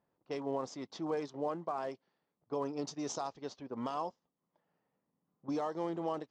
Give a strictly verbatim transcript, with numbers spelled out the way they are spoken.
Okay, we want to see it two ways. One, by going into the esophagus through the mouth. We are going to want to